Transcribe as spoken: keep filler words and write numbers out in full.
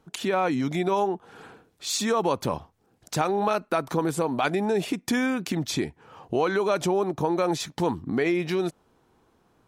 키아 유기농 씨어버터, 장맛닷컴에서 맛있는 히트 김치, 원료가 좋은 건강식품 메이준